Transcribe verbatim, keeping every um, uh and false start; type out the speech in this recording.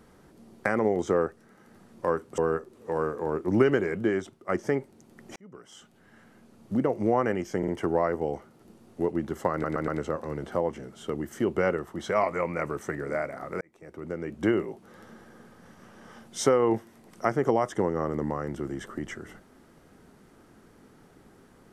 animals are, are, or, or, or limited is, I think, hubris. We don't want anything to rival what we define as our own intelligence. So we feel better if we say, oh, they'll never figure that out, or they can't do it, then they do. So I think a lot's going on in the minds of these creatures.